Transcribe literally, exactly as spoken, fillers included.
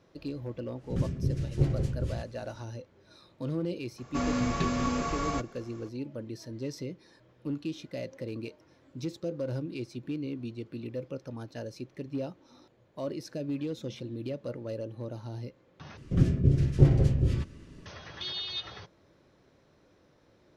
कि होटलों को वक्त से पहले बंद करवाया जा रहा है। उन्होंने एसीपी को धमकी दी कि वो मरकजी वजीर बंडी संजय से उनकी शिकायत करेंगे, जिस पर बरहम एसीपी ने बीजेपी लीडर पर तमाचा रसीद कर दिया और इसका वीडियो सोशल मीडिया पर वायरल हो रहा है।